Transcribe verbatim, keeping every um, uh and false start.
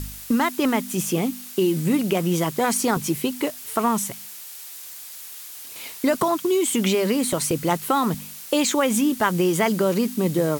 mathématicien et vulgarisateur scientifique français. Le contenu suggéré sur ces plateformes est choisi par des algorithmes de